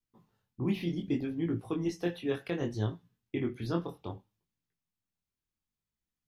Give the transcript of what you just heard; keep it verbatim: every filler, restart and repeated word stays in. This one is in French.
Louis-Philippe est devenu le premier statuaire canadien, et le plus important.